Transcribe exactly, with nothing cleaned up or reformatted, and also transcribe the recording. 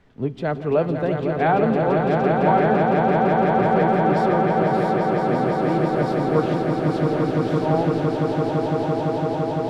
Luke chapter eleven, thank you, Adam, for this choir, faithfully serving us, leading us in worship,